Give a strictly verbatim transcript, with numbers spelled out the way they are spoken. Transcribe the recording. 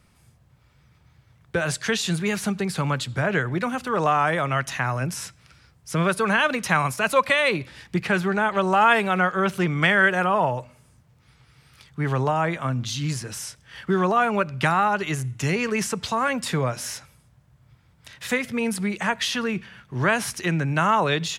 But as Christians, we have something so much better. We don't have to rely on our talents. Some of us don't have any talents. That's okay, because we're not relying on our earthly merit at all. We rely on Jesus. We rely on what God is daily supplying to us. Faith means we actually rest in the knowledge